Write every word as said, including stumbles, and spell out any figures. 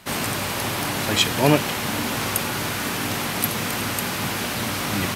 Place your bonnet.